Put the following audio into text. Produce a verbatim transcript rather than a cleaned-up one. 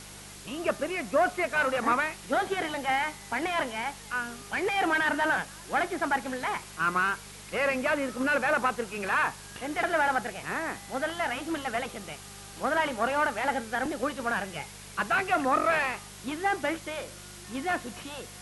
நீங்க பெரிய ஜோசியக்காருடைய மகன். ஜோசியர் இல்லங்க, பண்ணையாருங்க. பண்ணையார் மனா இருந்தாலும் உழைச்சு சம்பாதிக்கும்ல. ஆமா, வேற எங்கயாவது இதுக்கு முன்னால வேலை பார்த்திருக்கீங்களா? ரெண்டு இடத்துல வேலை பார்த்திருக்கேன். முதல்ல ரைஸ் மில்ல வேலை செஞ்சேன். முதலாளி முறையோட வேலை கத்து தரம்னு குளிச்சு போனாருங்க. அதாங்க முறை. இதுதான் பெல்ட், இதுதான் சுச்சி,